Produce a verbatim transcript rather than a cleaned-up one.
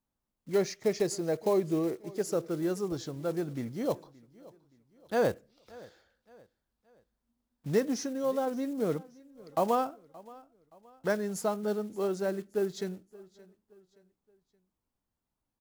Göş köşesine koyduğu iki satır yazı dışında bir bilgi yok. Evet. Ne düşünüyorlar bilmiyorum. Ama ben insanların bu özellikler için